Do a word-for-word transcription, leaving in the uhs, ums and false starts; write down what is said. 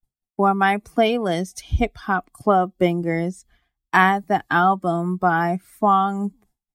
For my playlist Hip Hop Club Bangers, add the album by Fong